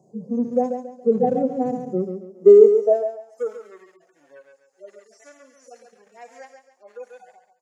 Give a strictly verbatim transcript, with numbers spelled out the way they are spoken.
implica que el barrio parte de esta zona educativa. La educación inicial y primaria aloja